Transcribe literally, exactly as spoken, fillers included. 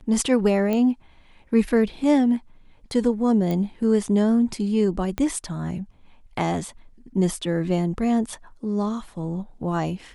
Mister Waring referred him to the woman who is known to you by this time as Mister Van Brandt's lawful wife.